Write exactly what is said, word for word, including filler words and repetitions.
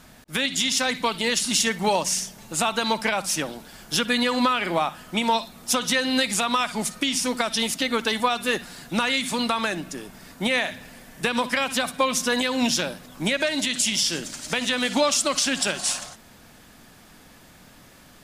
Wy dzisiaj podnieśliście głos za demokracją, żeby nie umarła, mimo codziennych zamachów PiSu, Kaczyńskiego i tej władzy na jej fundamenty. Nie, demokracja w Polsce nie umrze, nie będzie ciszy, będziemy głośno krzyczeć.